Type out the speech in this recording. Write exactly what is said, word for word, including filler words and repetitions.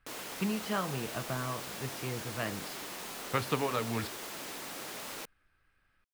Can you tell me about this year's event? First of all, I was